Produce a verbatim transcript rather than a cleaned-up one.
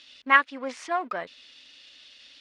Matthew was so good.